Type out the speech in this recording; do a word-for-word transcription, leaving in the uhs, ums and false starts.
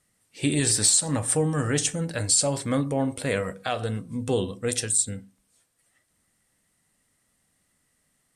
He is the son of former Richmond and South Melbourne player Alan "Bull" Richardson.